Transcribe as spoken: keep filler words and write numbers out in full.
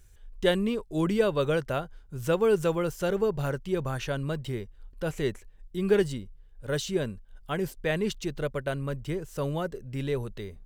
त्यांनी ओडिया वगळता जवळजवळ सर्व भारतीय भाषांमध्ये तसेच इंग्रजी, रशियन आणि स्पॅनिश चित्रपटांमध्ये संवाद दिले होते.